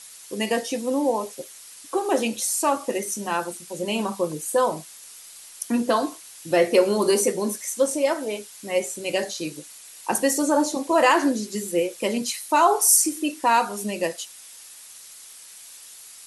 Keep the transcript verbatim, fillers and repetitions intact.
o negativo no outro. Como a gente só telecinava sem fazer nenhuma correção, então vai ter um ou dois segundos que você ia ver, né, esse negativo. As pessoas, elas tinham coragem de dizer que a gente falsificava os negativos.